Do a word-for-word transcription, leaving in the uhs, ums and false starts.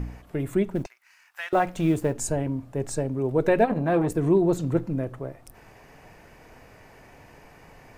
very frequently, they like to use that same, that same rule. What they don't know is the rule wasn't written that way.